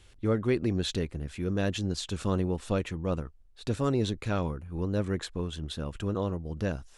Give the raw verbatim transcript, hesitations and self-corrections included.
You are greatly mistaken if you imagine that Stefani will fight your brother. Stefani is a coward who will never expose himself to an honorable death.